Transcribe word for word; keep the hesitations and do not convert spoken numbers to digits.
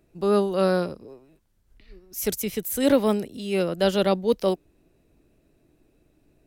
был э, сертифицирован и даже работал